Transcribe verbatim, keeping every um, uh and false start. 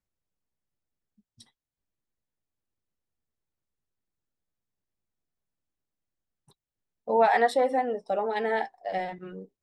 هو انا شايفه ان طالما انا